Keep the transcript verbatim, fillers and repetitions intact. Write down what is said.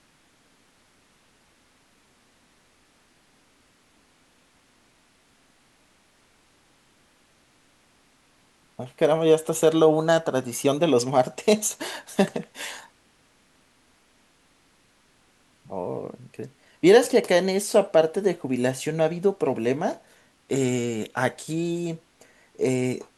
Ay, caramba, ya hasta hacerlo una tradición de los martes. Oh, ok. Vieras que acá en eso, aparte de jubilación, no ha habido problema. Eh, aquí.